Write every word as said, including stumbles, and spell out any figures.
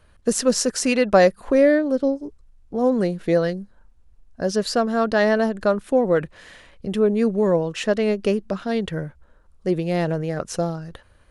This was succeeded by a queer little lonely feeling, as if somehow Diana had gone forward into a new world, shutting a gate behind her, leaving Anne on the outside.